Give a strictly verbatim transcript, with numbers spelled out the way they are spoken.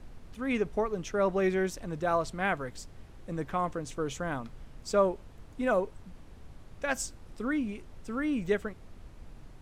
three, the Portland Trailblazers and the Dallas Mavericks in the conference first round. So, you know, that's three three different